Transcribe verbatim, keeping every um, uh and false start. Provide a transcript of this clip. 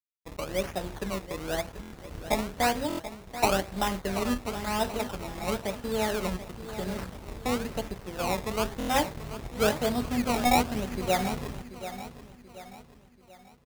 Yo calculo celular sanitario para mantener informados la comunidad educativa de las instituciones públicas y privadas de la ciudad y hacemos un llamado que se llama